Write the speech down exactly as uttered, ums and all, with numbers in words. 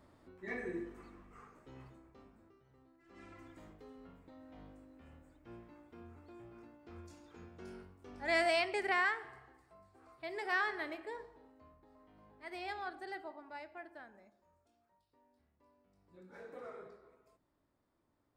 ಏನಿದೆ అరే అదేంటిదిరా ఎన్ను కావన్నా నీకు అదేం వరదలే పాపం భయపడుతుంది